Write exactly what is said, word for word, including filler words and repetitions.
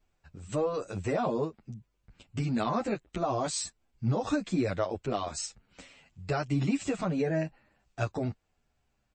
wil wel die nadruk plaas, nog 'n keer daarop plaas, dat die liefde van die Here 'n